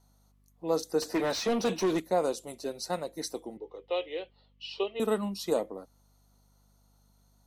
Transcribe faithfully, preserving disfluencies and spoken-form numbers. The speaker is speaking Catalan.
Les destinacions adjudicades mitjançant aquesta convocatòria són irrenunciables.